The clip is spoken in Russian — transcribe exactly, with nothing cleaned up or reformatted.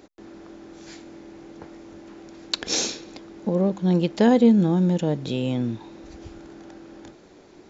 урок на гитаре номер один